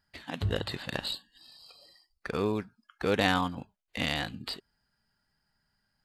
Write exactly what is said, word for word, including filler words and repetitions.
I did that too fast. Go, go down and